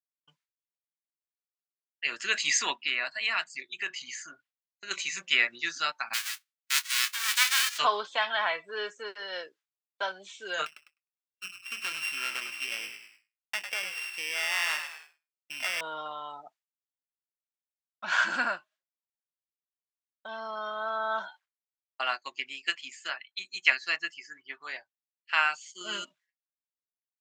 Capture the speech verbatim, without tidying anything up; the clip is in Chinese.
哎呦，这个提示我给啊，它因为它只有一个提示，这个提示给了你就知道答案。抽象的还是是真实的？是真实的东西来的。真实啊。呃。呃。好了，我给你一个提示啊，一一讲出来这提示你就会啊。它是、嗯、